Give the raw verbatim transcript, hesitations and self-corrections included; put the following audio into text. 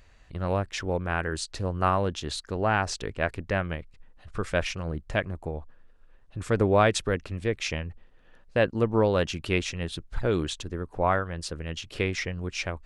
intellectual matters till knowledge is scholastic, academic, and professionally technical, and for the widespread conviction that liberal education is opposed to the requirements of an education which shall